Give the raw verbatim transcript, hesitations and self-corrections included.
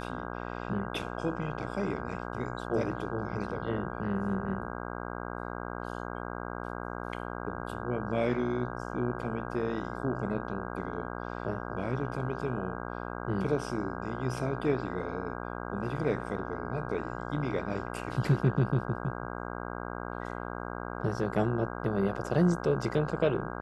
結構みんな高いよね。ふたりとか入れたもん。自分はマイルを貯めていこうかなと思ったけど、マイル貯めても、プラス燃油サーチャージが同じぐらいかかるから、なんか意味がないっていうか。頑張っても、やっぱトランジット時間かかる